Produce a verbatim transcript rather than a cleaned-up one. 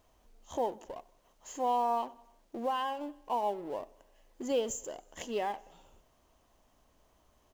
hope for one of these here.